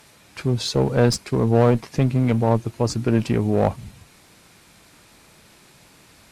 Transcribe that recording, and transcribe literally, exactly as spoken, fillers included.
to so as to avoid thinking about the possibility of war.